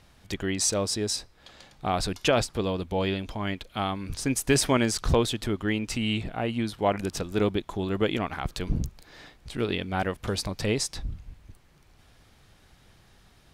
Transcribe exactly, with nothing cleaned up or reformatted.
degrees Celsius. Uh, so just below the boiling point. Um, since this one is closer to a green tea, I use water that's a little bit cooler, but you don't have to. It's really a matter of personal taste.